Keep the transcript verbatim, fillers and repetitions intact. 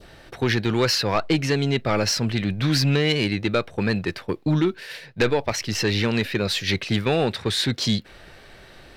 Le projet de loi sera examiné par l'Assemblée le douze mai et les débats promettent d'être houleux. D'abord parce qu'il s'agit en effet d'un sujet clivant entre ceux qui